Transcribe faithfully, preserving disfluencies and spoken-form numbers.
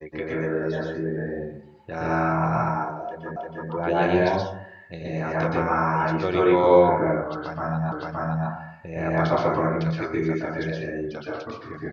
que quedes así de, ya tema playas, eh, al tema histórico, claro, España, España eh, ha pasado por muchas civilizaciones y muchas construcciones.